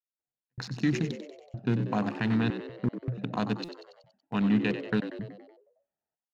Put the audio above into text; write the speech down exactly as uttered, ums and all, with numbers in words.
Execution conducted by the hangman on Newgate Prison.